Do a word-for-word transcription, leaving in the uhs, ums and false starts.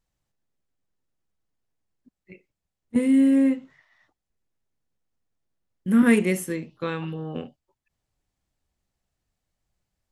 えー、ないです、一回も。